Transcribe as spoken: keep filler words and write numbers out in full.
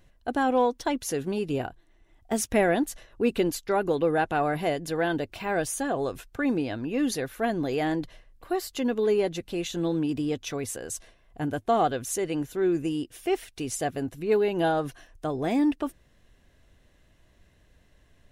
about all types of media. As parents, we can struggle to wrap our heads around a carousel of premium, user-friendly, and questionably educational media choices, and the thought of sitting through the fifty-seventh viewing of The Land Before